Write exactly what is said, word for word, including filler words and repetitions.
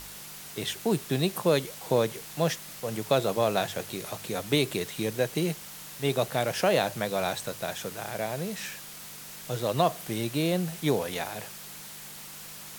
És úgy tűnik, hogy, hogy most mondjuk az a vallás, aki, aki a békét hirdeti, még akár a saját megaláztatásod árán is, az a nap végén jól jár.